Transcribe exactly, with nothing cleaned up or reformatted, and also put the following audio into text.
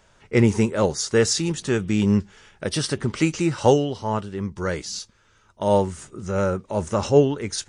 anything else. There seems to have been uh, just a completely wholehearted embrace of the of the whole exp-